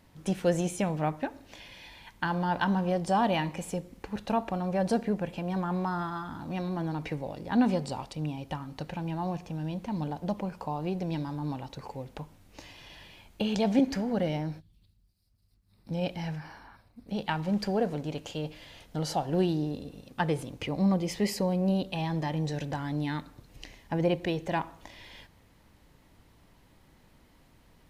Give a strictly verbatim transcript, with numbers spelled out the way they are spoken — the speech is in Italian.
tifosissimo proprio, ama, ama viaggiare, anche se purtroppo non viaggia più perché mia mamma, mia mamma non ha più voglia. Hanno viaggiato i miei tanto, però mia mamma ultimamente ha mollato, dopo il Covid mia mamma ha mollato il colpo. E le avventure, e, eh, e avventure vuol dire che, non lo so, lui, ad esempio, uno dei suoi sogni è andare in Giordania a vedere Petra.